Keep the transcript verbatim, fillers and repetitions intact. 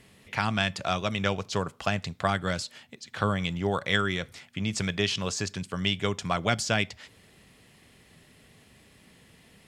comment. Uh, let me know what sort of planting progress is occurring in your area. If you need some additional assistance from me, go to my website,